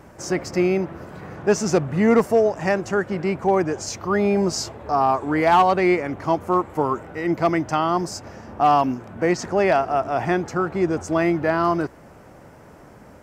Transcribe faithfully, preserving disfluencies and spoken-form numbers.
sixteen. This is a beautiful hen turkey decoy that screams uh, reality and comfort for incoming toms. Um, basically a, a hen turkey that's laying down.